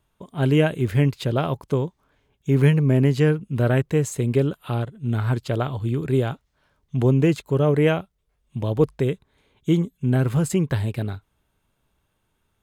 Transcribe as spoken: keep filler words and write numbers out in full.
ᱟᱞᱮᱭᱟᱜ ᱤᱵᱷᱮᱱᱴ ᱪᱟᱞᱟᱜ ᱚᱠᱛᱚ ᱤᱵᱷᱮᱱᱴ ᱢᱮᱹᱱᱮᱡᱟᱨ ᱫᱟᱨᱟᱭᱛᱮ ᱥᱮᱸᱜᱮᱞ ᱟᱨ ᱱᱟᱦᱟᱨ ᱪᱟᱞᱟᱜ ᱦᱩᱭᱩᱜ ᱨᱮᱭᱟᱜ ᱵᱚᱱᱫᱮᱡ ᱠᱚᱨᱟᱣ ᱨᱮᱭᱟᱜ ᱵᱟᱵᱚᱫᱛᱮ ᱤᱧ ᱱᱟᱨᱵᱷᱟᱥᱤᱧ ᱛᱟᱦᱮᱸ ᱠᱟᱱᱟ ᱾